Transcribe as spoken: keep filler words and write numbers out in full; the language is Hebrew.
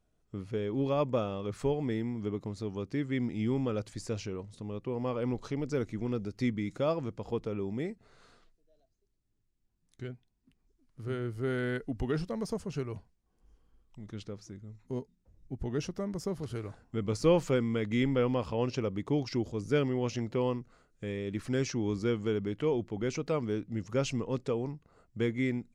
והוא ראה ברפורמים ובקונסרבטיבים איום על התפיסה שלו. זאת אומרת, הוא אמר, הם לוקחים את זה לכיוון הדתי בעיקר ופחות הלאומי. כן. והוא פוגש אותם בסוף או שלא? הוא מקש להפסיק. הוא פוגש אותם בסוף או שלא? ובסוף הם מגיעים ביום האחרון של הביקור, כשהוא חוזר מוושינגטון, לפני שהוא עוזב לביתו, הוא פוגש אותם, ומפגש מאוד טעון. בגין